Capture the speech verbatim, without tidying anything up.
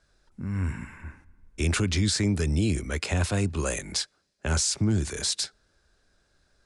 Mm. Introducing the new McCafe Blend, our smoothest,